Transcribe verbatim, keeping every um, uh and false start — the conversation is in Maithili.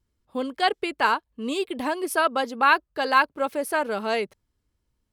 हुनकर पिता नीक ढंग सँ बजबाक कलाक प्रोफेसर रहथि।